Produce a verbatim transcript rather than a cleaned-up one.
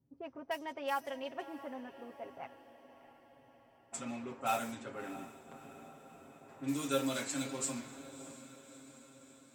కృతజ్ఞత యాత్ర నిర్వహించనున్నట్లు తెలిపారు. ఆశ్రమంలో ప్రారంభించబడిన హిందూ ధర్మ రక్షణ కోసం